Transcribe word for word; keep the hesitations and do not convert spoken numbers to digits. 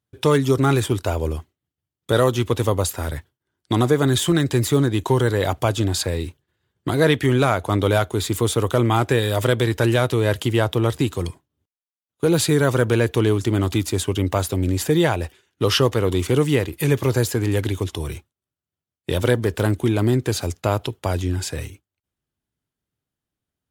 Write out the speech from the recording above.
Gettò il giornale sul tavolo. Per oggi poteva bastare. Non aveva nessuna intenzione di correre a pagina sei. Magari più in là, quando le acque si fossero calmate, avrebbe ritagliato e archiviato l'articolo. Quella sera avrebbe letto le ultime notizie sul rimpasto ministeriale, lo sciopero dei ferrovieri e le proteste degli agricoltori. E avrebbe tranquillamente saltato pagina sei.